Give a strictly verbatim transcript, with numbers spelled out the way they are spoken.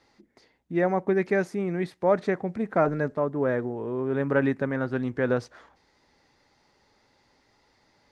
E é uma coisa que, assim, no esporte é complicado, né? O tal do ego. Eu lembro ali também nas Olimpíadas.